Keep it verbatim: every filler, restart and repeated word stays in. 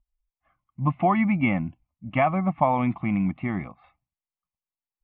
Before you begin, gather the following cleaning materials: